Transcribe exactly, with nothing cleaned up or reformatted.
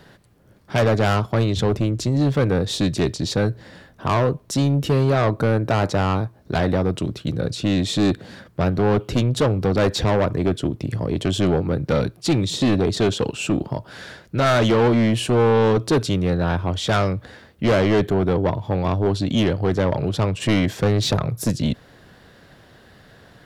嗨，大家欢迎收听今日份的世界之声。好，今天要跟大家来聊的主题呢，其实是蛮多听众都在敲碗的一个主题，也就是我们的近视雷射手术。那由于说这几年来好像越来越多的网红啊，或是艺人会在网络上去分享自己